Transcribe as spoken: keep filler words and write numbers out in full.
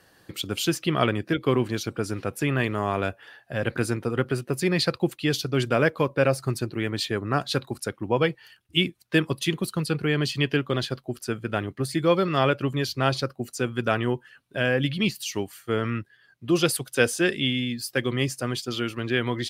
przede wszystkim, ale nie tylko, również reprezentacyjnej, no ale reprezenta- reprezentacyjnej siatkówki jeszcze dość daleko, teraz koncentrujemy się na siatkówce klubowej i w tym odcinku skoncentrujemy się nie tylko na siatkówce w wydaniu plusligowym, no ale również na siatkówce w wydaniu e, Ligi Mistrzów. Duże sukcesy i z tego miejsca myślę, że już będziemy mogli się